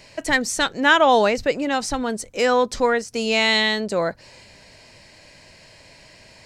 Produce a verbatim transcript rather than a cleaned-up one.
Sometimes, some, not always, but you know, if someone's ill towards the end or